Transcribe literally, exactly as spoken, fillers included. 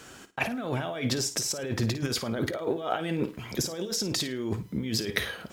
I don't know how I just decided to do this one. Oh, well, I mean, so I listen to music